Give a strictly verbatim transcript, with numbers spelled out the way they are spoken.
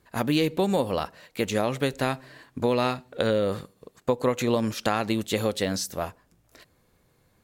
aby jej pomohla, keďže Alžbeta bola v pokročilom štádiu tehotenstva.